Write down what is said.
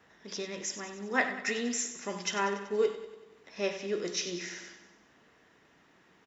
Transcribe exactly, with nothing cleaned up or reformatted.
Okay, next one. What dreams from childhood have you achieved?